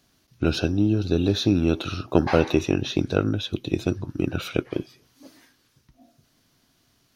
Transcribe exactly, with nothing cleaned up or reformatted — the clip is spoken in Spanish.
Los anillos de Lessing y otros con particiones internas se utilizan con menos frecuencia.